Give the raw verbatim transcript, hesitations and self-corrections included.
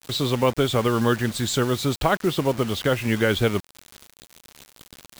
about this, other emergency services. Talk to us about the discussion you guys had